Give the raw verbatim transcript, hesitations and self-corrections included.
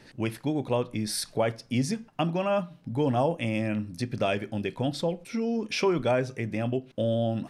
with Google Cloud is quite easy. I'm gonna go now and deep dive on the console to show you guys a demo on